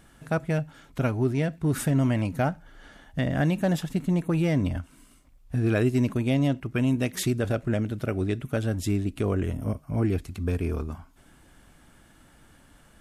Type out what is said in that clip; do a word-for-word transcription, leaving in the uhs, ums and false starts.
κάποια τραγούδια που φαινομενικά ε, ανήκανε σε αυτή την οικογένεια. Δηλαδή την οικογένεια του πενήντα εξήντα, αυτά που λέμε τα τραγούδια του Καζατζίδη και όλη, ό, όλη αυτή την περίοδο.